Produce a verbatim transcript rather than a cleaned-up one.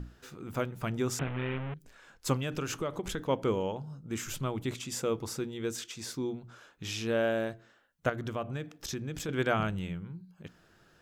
fandil jsem jim. Co mě trošku jako překvapilo, když už jsme u těch čísel, poslední věc k číslům, že tak dva dny, tři dny před vydáním